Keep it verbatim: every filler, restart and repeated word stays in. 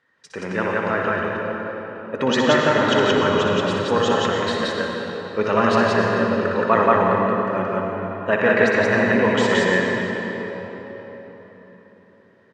Stelin jalotaitoja ja tunsin tarkkaan suosimainostuksesta forsausaksista, joita lainsäädäntö joko varovaisuutta tai pelkästään rikokseen.